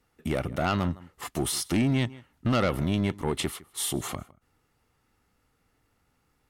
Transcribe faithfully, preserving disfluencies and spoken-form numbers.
Иорданом, в пустыне, на равнине против Суфа.